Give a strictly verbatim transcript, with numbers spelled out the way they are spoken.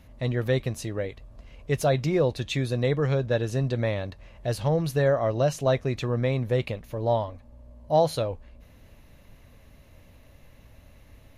and your vacancy rate. It's ideal to choose a neighborhood that is in demand, as homes there are less likely to remain vacant for long. Also,